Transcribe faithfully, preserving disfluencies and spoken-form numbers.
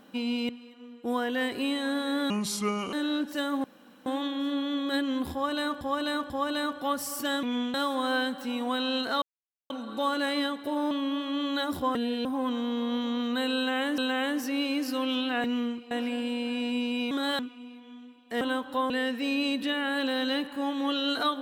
ولئن سألتهم من خلق خلق السماوات والأرض ليقولن خلقهن العزيز العليم خلق الذي جعل لكم الأرض